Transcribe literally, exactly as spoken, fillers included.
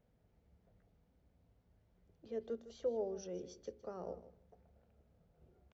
я тут все уже истекал